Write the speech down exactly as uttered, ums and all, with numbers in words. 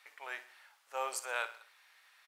particularly those that